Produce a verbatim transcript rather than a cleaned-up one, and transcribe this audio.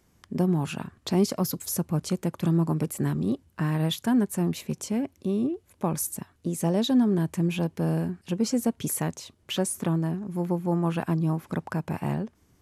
do morza. Część osób w Sopocie, te, które mogą być z nami, a reszta na całym świecie i w Polsce. I zależy nam na tym, żeby, żeby się zapisać przez stronę w w w kropka morze aniołów kropka p l.